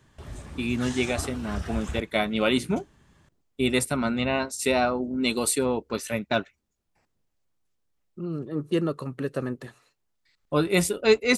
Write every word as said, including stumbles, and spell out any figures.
y no llegasen a cometer canibalismo y de esta manera sea un negocio pues rentable. Mm, entiendo completamente. O es, es,